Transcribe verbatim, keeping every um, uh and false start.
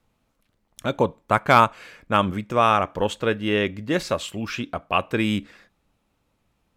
Ako taká nám vytvára prostredie, kde sa slúši a patrí